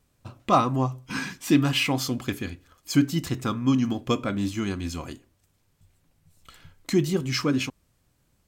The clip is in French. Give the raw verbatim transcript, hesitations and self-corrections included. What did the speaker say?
Pas à moi, c'est ma chanson préférée. Ce titre est un monument pop à mes yeux et à mes oreilles. Que dire du choix des chansons ?